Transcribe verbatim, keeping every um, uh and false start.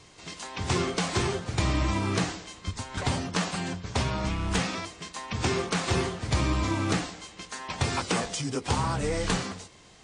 I get to the party